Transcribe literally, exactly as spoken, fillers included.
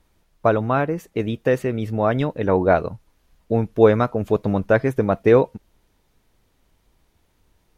Palomares edita ese mismo año "El ahogado", un poema con fotomontajes de Mateo Manrique.